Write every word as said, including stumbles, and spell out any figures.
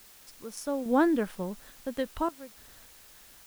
was so wonderful that the poverty